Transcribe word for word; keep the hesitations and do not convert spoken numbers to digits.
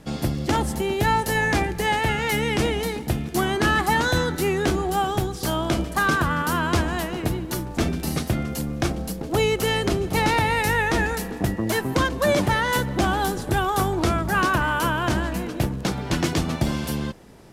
Just the other day, when I held you oh so tight, we didn't care if what we had was wrong or right.